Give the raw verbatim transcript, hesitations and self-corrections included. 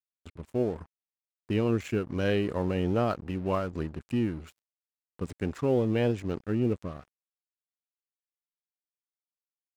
before. The ownership may or may not be widely diffused, but the control and management are unified.